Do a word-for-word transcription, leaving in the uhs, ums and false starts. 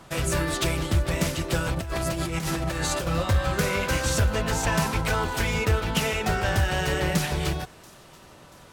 It sounds strange, you bad, you thought that was the end of the story. Something inside me called freedom came alive.